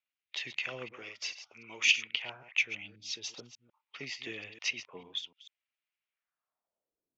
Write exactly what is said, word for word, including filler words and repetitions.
To calibrate the motion capturing system, please do a T-pose.